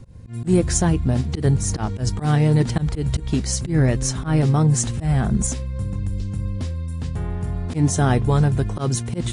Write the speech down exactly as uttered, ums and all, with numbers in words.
The excitement didn't stop as Brian attempted to keep spirits high amongst fans. Inside one of the club's pitch